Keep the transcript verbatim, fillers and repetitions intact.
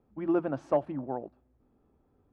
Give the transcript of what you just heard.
We live in a selfie world.